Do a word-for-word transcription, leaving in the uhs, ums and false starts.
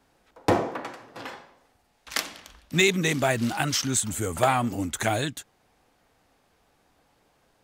Neben den beiden Anschlüssen für warm und kalt